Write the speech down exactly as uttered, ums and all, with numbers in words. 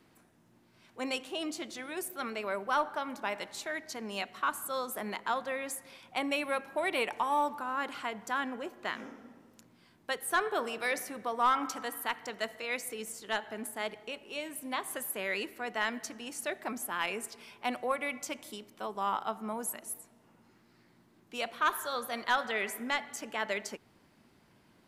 When they came to Jerusalem, they were welcomed by the church and the apostles and the elders, and they reported all God had done with them. But some believers who belonged to the sect of the Pharisees stood up and said, "It is necessary for them to be circumcised and ordered to keep the law of Moses." The apostles and elders met together to